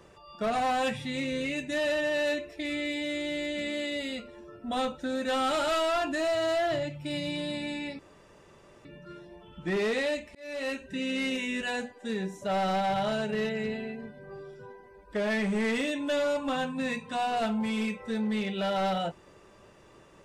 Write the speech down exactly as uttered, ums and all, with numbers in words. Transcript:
काशी देखी मथुरा देखी देखे तीरथ सारे कहीं न मन का मीत मिला।